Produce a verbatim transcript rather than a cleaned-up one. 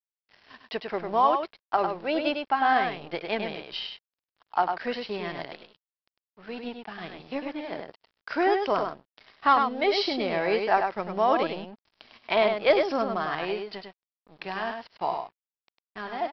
to promote a redefined image of Christianity. Redefined. Here it is. Chrislam. How missionaries are promoting an Islamized gospel. Now that